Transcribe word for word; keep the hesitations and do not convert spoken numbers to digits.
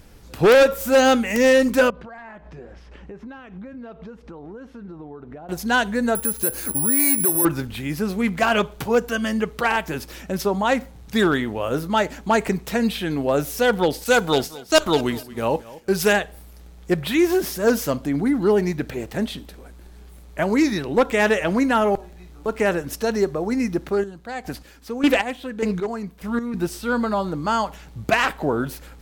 Put them into practice. It's not good enough just to listen to the Word of God. It's not good enough just to read the words of Jesus. We've got to put them into practice. And so my theory was, my, my contention was several, several, several weeks ago, is that if Jesus says something, we really need to pay attention to it. And we need to look at it, and we not only need to look at it and study it, but we need to put it in practice. So we've actually been going through the Sermon on the Mount backwards